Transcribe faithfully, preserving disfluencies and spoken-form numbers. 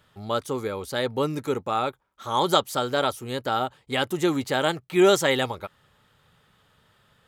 अम्माचो वेवसाय बंद करपाक हांव जापसालदार आसूं येता ह्या तुज्या विचारान किळस आयल्या म्हाका.